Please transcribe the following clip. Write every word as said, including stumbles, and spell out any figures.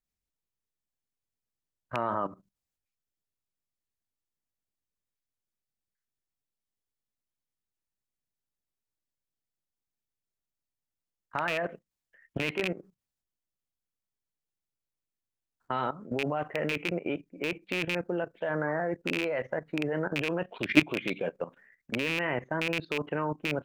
हाँ हाँ। हाँ यार, लेकिन हाँ वो बात है, लेकिन एक एक चीज मेरे को लगता है ना यार कि ये ऐसा चीज है ना जो मैं खुशी खुशी करता हूँ। ये मैं ऐसा नहीं सोच रहा हूँ कि